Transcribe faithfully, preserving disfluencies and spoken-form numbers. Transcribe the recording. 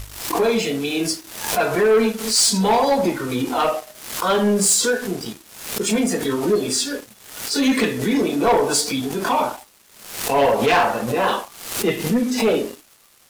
equation means a very small degree of uncertainty, which means that you're really certain. So you could really know the speed of the car. Oh yeah, but now, if you take